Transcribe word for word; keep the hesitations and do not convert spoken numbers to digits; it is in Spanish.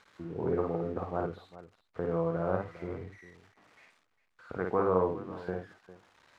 hubieron momentos malos, pero la verdad es que recuerdo, no sé,